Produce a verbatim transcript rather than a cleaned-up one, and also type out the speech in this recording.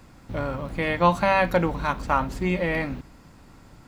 เออโอเคก็แค่กระดูกหักสามซี่เอง